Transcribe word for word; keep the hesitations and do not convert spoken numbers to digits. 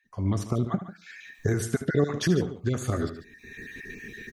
con más calma. Este, pero chido, ya sabes.